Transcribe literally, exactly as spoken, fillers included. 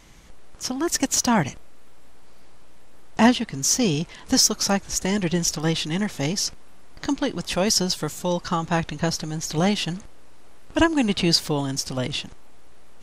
So let's get started. As you can see, this looks like the standard installation interface, complete with choices for full, compact, and custom installation, but I'm going to choose full installation.